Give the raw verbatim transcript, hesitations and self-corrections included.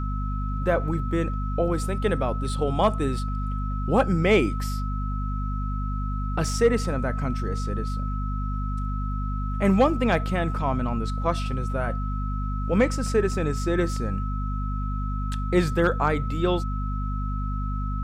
that we've been always thinking about this whole month is, what makes a citizen of that country a citizen? And one thing I can comment on this question is that what makes a citizen a citizen is their ideals